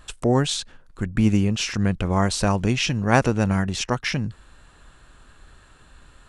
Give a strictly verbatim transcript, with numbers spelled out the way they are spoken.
force could be the instrument of our salvation rather than our destruction.